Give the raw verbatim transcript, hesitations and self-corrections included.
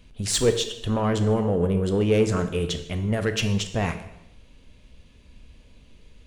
He switched to Mars Normal when he was a liaison agent and never changed back.